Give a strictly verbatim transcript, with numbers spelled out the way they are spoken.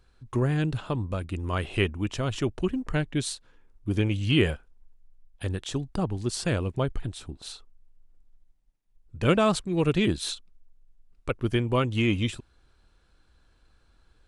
grand humbug in my head which I shall put in practice within a year, and it shall double the sale of my pencils. Don't ask me what it is, but within one year you shall